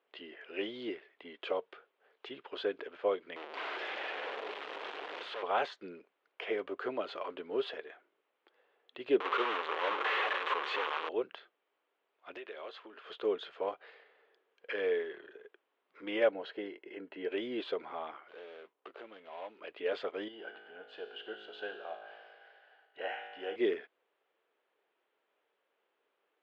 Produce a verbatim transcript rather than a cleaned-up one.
de rige, de top ti procent af befolkningen. Så resten kan jo bekymre sig om det modsatte. De kan bekymre sig om, at folk ser rundt. Og det er der også fuld forståelse for. Øh, mere måske end de rige, som har øh, bekymringer om, at de er så rige, og de er nødt til at beskytte sig selv. Og ja, de er ikke